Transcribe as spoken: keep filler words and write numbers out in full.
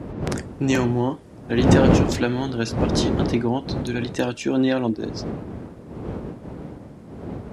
Néanmoins, la littérature flamande reste partie intégrante de la littérature néerlandaise.